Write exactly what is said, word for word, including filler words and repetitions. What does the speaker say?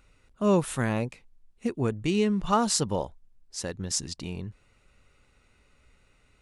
"Oh, Frank, it would be impossible," said Missus Dean.